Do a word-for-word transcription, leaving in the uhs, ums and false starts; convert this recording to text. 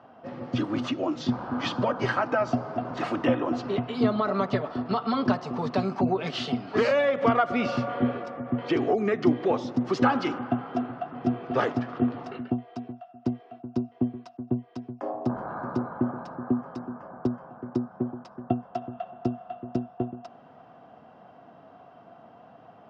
Je wait once. You spot the hunters, the fudelions. Ya marmakeba. Mankati ko tangi ko action. Hey, parafish. Je hongne jo boss. Fustanji. Right.